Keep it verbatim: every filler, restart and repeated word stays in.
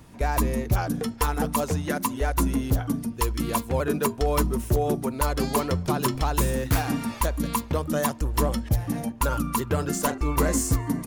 Got it, got it. Anna cause yati yati. They be avoiding the boy before, but now they wanna pally pally. Pepe, don't they have to run? Nah, they don't decide to rest.